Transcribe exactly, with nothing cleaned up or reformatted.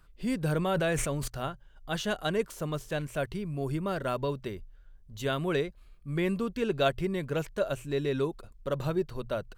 ही धर्मादाय संस्था अशा अनेक समस्यांसाठी मोहिमा राबवते, ज्यामुळे मेंदूतील गाठीने ग्रस्त असलेले लोक प्रभावित होतात.